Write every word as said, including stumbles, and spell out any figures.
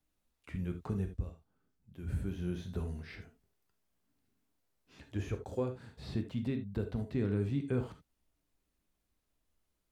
Tu ne connais pas de faiseuse d'anges. De surcroît, cette idée d'attenter à la vie heurte